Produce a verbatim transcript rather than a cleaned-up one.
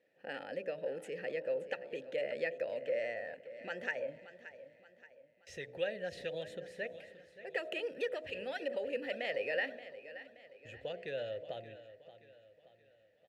啊，呢個好似係一個好特別嘅一個嘅問題。C'est quoi une assurance obsèque？ 究竟一個平安嘅保險係咩嚟嘅咧？Je crois que parmi